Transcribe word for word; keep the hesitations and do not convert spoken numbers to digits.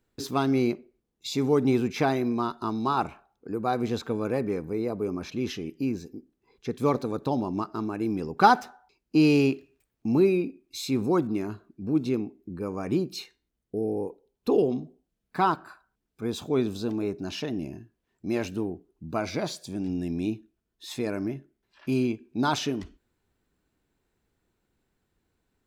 С вами сегодня изучаем Маамар Любавического Ребе Веябу Машлиши из четвертого тома Маамарим Милукат. И мы сегодня будем говорить о том, как происходит взаимоотношение между божественными сферами и нашим